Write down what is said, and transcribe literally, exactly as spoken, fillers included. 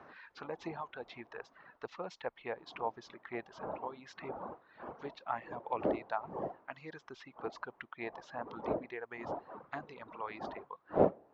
So let's see how to achieve this. The first step here is to obviously create this employees table, which I have already done. And here is the S Q L script to create the sample D B database and the employees table.